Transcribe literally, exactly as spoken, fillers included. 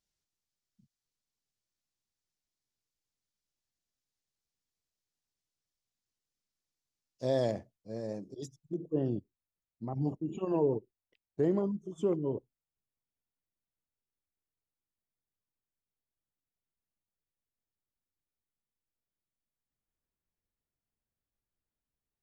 É, é, esse que tem, mas não funcionou. Tem, mas não funcionou.